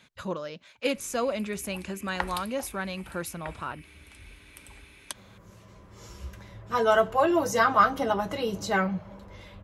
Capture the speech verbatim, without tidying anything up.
Totally. It's so interesting 'cause my longest running personal pod Allora, poi lo usiamo anche in lavatrice.